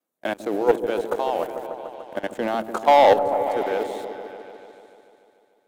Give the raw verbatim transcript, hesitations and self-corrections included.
And it's the world's best calling. And if you're not called to this,